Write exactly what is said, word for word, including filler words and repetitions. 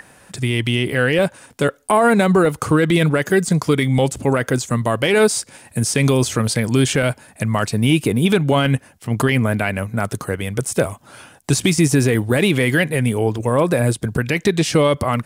to the A B A area. There are a number of Caribbean records, including multiple records from Barbados and singles from Saint Lucia and Martinique, and even one from Greenland. I know, not the Caribbean, but still. The species is a ready vagrant in the Old World and has been predicted to show up on